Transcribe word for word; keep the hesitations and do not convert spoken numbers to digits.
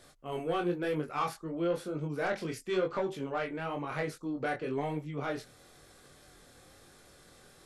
Um, one, his name is Oscar Wilson, who's actually still coaching right now in my high school back at Longview High School.